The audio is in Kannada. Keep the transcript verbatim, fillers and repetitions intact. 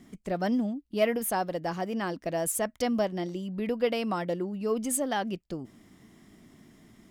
ಚಿತ್ರವನ್ನು ಎರಡು ಸಾವಿರದ ಹದಿನಾಲ್ಕರ ಸೆಪ್ಟೆಂಬರ್‌ನಲ್ಲಿ ಬಿಡುಗಡೆ ಮಾಡಲು ಯೋಜಿಸಲಾಗಿತ್ತು.